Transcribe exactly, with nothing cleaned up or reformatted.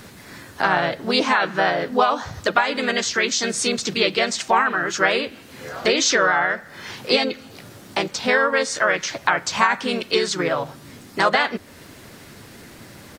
Uh, we have, uh, well, the Biden administration seems to be against farmers, right? They sure are. And, and terrorists are, are attacking Israel. Now that